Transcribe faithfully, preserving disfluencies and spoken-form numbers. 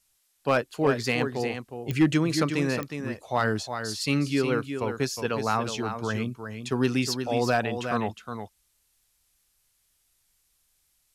But for, but example, for example, if you're doing, if you're something, doing that something that requires, requires singular, singular focus, focus that allows, that allows your, brain your brain to release, to release all that all internal, that internal